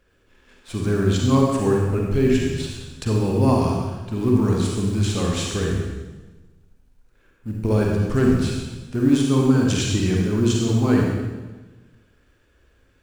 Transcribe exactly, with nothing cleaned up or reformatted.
So there is naught for it but patience, till Allah deliver us from this our strait. Replied the prince, there is no majesty and there is no might